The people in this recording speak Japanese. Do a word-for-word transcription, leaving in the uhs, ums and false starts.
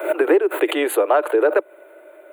で出るってケースはなくて、だいたい